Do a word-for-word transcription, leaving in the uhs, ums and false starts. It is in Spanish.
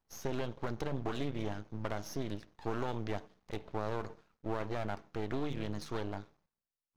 Se lo encuentra en Bolivia, Brasil, Colombia, Ecuador, Guayana, Perú y Venezuela.